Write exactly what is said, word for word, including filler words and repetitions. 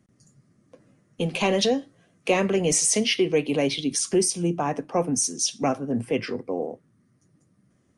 In Canada, gambling is essentially regulated exclusively by the provinces rather than federal law.